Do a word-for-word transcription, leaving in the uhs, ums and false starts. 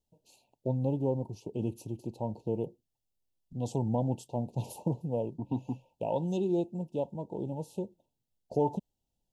Onları görmek hoştu. Elektrikli tankları. Ondan sonra mamut tanklar falan vardı. Ya onları üretmek, yapmak, oynaması korkunç.